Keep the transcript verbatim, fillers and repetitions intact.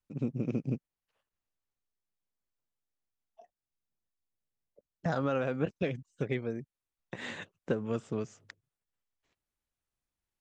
يا عم انا بحب الحاجات السخيفه دي. طب بص بص.